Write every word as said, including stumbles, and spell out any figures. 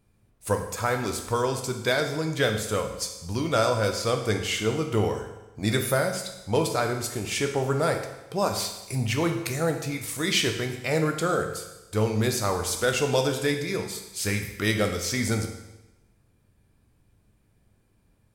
From timeless pearls to dazzling gemstones, Blue Nile has something she'll adore. Need it fast? Most items can ship overnight. Plus, enjoy guaranteed free shipping and returns. Don't miss our special Mother's Day deals. Save big on the season's